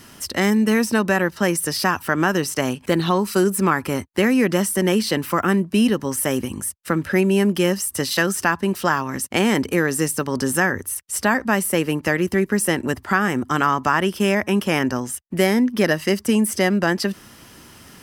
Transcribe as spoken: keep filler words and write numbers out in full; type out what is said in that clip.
And there's no better place to shop for Mother's Day than Whole Foods Market. They're your destination for unbeatable savings, from premium gifts to show-stopping flowers and irresistible desserts. Start by saving thirty-three percent with Prime on all body care and candles. Then get a fifteen-stem bunch of